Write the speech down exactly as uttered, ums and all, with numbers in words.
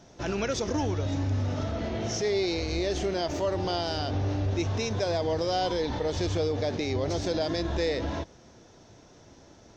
a numerosos rubros. Sí, es una forma distinta de abordar el proceso educativo, no solamente